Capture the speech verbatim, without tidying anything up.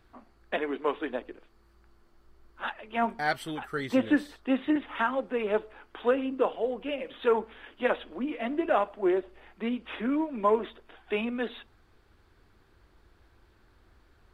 and it was mostly negative. You know, absolute craziness. This is this is how they have played the whole game. So yes, we ended up with the two most famous